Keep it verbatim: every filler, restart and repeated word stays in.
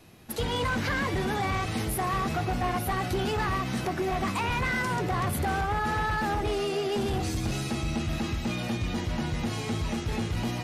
月の春へさあここから先は僕らが選んだストーリー